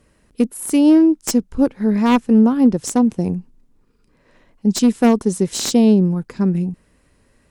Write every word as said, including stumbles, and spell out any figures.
It seemed to put her half in mind of something, and she felt as if shame were coming.